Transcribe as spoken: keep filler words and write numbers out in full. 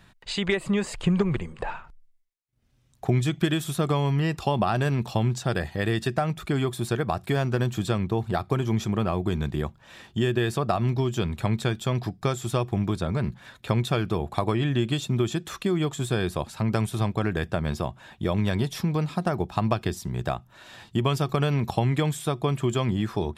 씨비에스 뉴스 김동빈입니다. 공직비리 수사 경험이 더 많은 검찰에 엘에이치 땅 투기 의혹 수사를 맡겨야 한다는 주장도 야권의 중심으로 나오고 있는데요. 이에 대해서 남구준 경찰청 국가수사본부장은 경찰도 과거 일, 이 기 신도시 투기 의혹 수사에서 상당수 성과를 냈다면서 역량이 충분하다고 반박했습니다. 이번 사건은 검경 수사권 조정 이후